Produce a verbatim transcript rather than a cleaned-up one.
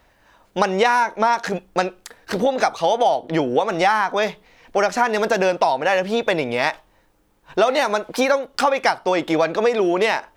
มันยากมากคือมันคือพุ่มกับเขาก็บอกอยู่ว่ามันยากเว้ยโปรดักชันเนี้ยมันจะเดินต่อไม่ได้แล้วพี่เป็นอย่างเงี้ยแล้วเนี่ยมันพี่ต้องเข้าไปกักตัวอีกกี่วันก็ไม่รู้เนี่ย